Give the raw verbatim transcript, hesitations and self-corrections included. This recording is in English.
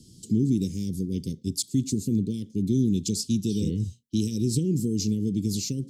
movie to have like a it's Creature from the Black Lagoon. It just he did sure. a he had his own version of it because the shark